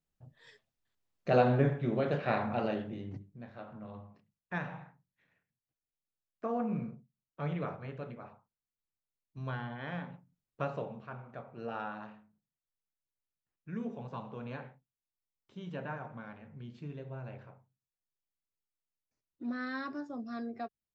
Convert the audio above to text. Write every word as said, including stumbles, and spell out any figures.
กำลังนึกอยู่ว่าจะถามอะไรดีนะครับเนาะอ่ะต้นเอางี้ดีกว่าไม่ใช่ต้นดีกว่าหมาผสมพันธุ์กับลาลูกของสองตัวเนี้ยที่จะได้ออกมาเนี่ยมีชื่อเรียกว่าอะไรครับม้าผสมพันธุ์กับ